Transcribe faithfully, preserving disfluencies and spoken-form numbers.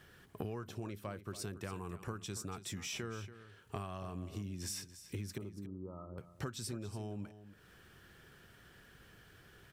or twenty-five percent down on a purchase, not too sure. Um, he's he's going to be uh, purchasing the home